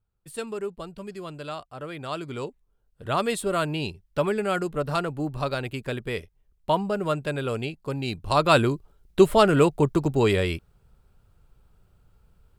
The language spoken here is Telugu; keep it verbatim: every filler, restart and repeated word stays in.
డిసెంబరు పంతొమ్మిది వందల అరవై నాలుగులో రామేశ్వరాన్ని తమిళనాడు ప్రధాన భూభాగానికి కలిపే పంబన్ వంతెనలోని కొన్ని భాగాలు తుఫానులో కొట్టుకుపోయాయి.